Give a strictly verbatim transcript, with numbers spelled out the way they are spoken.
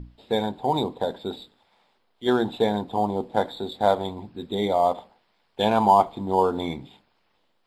San Antonio, Texas. Here in San Antonio, Texas, having the day off. Then I'm off to New Orleans.